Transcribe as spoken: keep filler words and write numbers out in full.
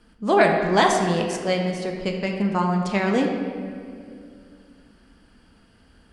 "Lord bless me!" exclaimed Mister Pickwick involuntarily.